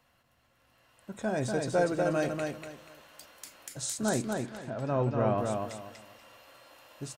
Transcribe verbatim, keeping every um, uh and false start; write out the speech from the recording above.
Okay, so okay, today so we're going to make, make a snake, snake out of an old grass. grass. This